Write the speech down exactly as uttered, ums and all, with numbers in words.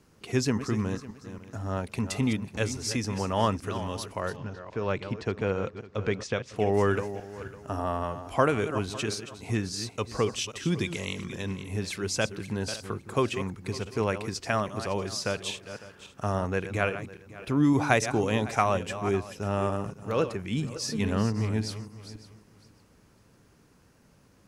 his improvement uh, continued as the season went on for the most part. And I feel like he took a, a big step forward. Uh, part of it was just his approach to the game and his receptiveness for coaching, because I feel like his talent was always such uh, that it got it through high school and college with uh, relative ease. You know, I mean, he was